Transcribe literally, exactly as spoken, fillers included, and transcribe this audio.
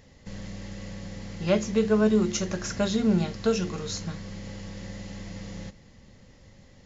Я тебе говорю че так скажи мне тоже грустно